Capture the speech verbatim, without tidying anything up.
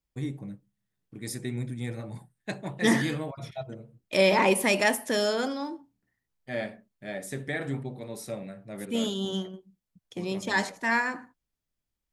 rico, né? Porque você tem muito dinheiro na mão. Mas o dinheiro não vale nada, né? É, aí sai gastando, É, é, você perde um pouco a noção, né? Na verdade, com, sim, que a com outra gente acha que moeda. tá.